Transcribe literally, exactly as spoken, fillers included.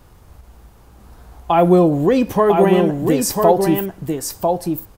I will reprogram, I will reprogram this faulty this faulty